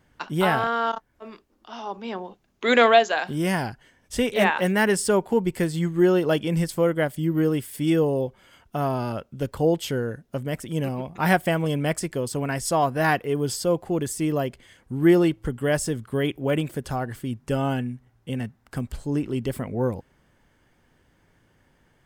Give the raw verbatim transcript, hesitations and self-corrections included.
Yeah. Um, oh man, Bruno Reza. Yeah. See, yeah. And, and that is so cool because you really like in his photograph, you really feel uh, the culture of Mexico. You know, I have family in Mexico. So when I saw that, it was so cool to see like really progressive, great wedding photography done in a completely different world.